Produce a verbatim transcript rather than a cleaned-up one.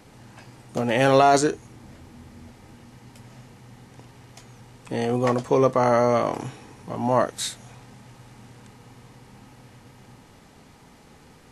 Going to analyze it, and we're going to pull up our, um, our marks.